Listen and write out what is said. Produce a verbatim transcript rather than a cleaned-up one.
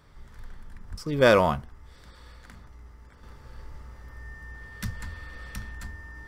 Let's leave that on.